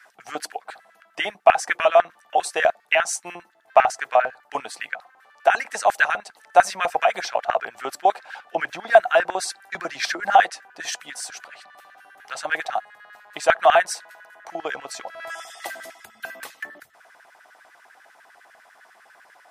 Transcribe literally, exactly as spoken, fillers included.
Würzburg, den Basketballern aus der ersten Basketball-Bundesliga. Da liegt es auf der Hand, dass ich mal vorbeigeschaut habe in Würzburg, um mit Julian Albus über die Schönheit des Spiels zu sprechen. Das haben wir getan. Ich sage nur eins, pure Emotion.